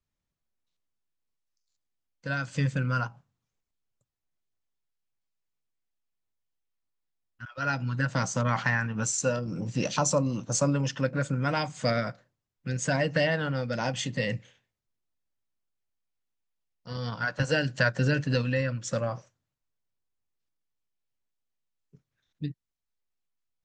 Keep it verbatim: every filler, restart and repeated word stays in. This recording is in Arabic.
تلعب فين في الملعب؟ انا بلعب مدافع صراحة يعني، بس آه، في حصل حصل لي مشكلة كده في الملعب، فمن ساعتها يعني انا ما بلعبش تاني. اه، اعتزلت اعتزلت دوليا بصراحة.